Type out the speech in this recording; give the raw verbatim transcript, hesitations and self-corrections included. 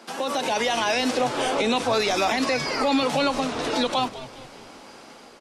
Cosas que habían adentro y no podía. La gente, como, con lo, con lo, con